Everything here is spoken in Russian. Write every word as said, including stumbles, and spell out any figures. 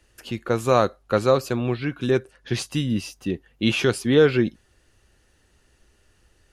казак казался мужик лет шестидесяти, еще свежий